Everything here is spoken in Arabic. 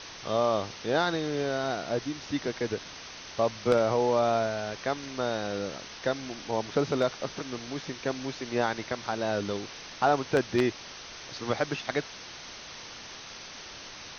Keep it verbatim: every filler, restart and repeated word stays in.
اه يعني قديم سيكا كده. طب هو كم كم هو مسلسل اكتر من موسم؟ كم موسم يعني؟ كم حلقة؟ لو حلقة مدتها قد ايه؟ اصل ما بحبش حاجات.